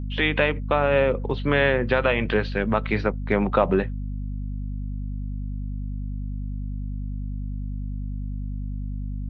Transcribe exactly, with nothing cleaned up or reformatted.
Tree type का है, उसमें ज्यादा इंटरेस्ट है बाकी सब के मुकाबले।